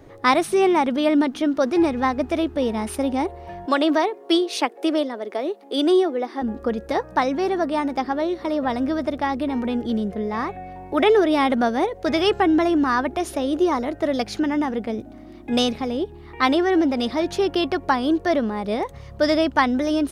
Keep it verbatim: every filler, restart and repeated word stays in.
அரசியல் அறிவியல் மற்றும் பொது நிர்வாகத்துறை பேராசிரியர் முனைவர் பி சக்திவேல் அவர்கள் இணைய உலகம் குறித்து பல்வேறு வகையான தகவல்களை வழங்குவதற்காக நம்முடன் இணைந்துள்ளார். உடன் உரையாடுபவர் புதுகை பண்பலை மாவட்ட செய்தியாளர் திரு லக்ஷ்மணன் அவர்கள். நேர்களே, அனைவரும் இந்த நிகழ்ச்சியை கேட்டு பயன்பெறுமாறு புதுகை பண்பலையின்